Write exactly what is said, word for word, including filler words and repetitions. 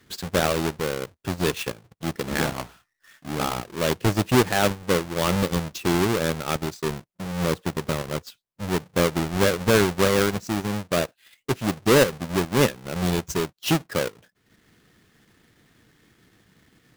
valuable position you can have. Yeah. Yeah. Uh, like, because if you have the one and two, and obviously most people don't, that's that'll be re- very rare in a season, but if you did, you win. I mean, it's a cheat code.